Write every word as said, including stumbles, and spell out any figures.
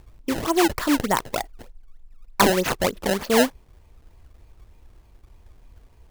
You haven't come to that yet. I will speak, don't you?